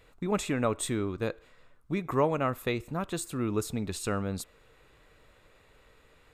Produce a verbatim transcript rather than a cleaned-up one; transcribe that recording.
We want you to know, too, that we grow in our faith not just through listening to sermons,